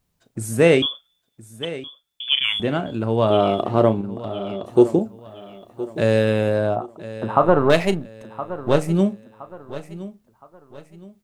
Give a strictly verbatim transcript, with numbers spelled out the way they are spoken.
ازاي ازاي عندنا اللي هو هرم آه، خوفو. آه، الحجر الواحد وزنه وزنه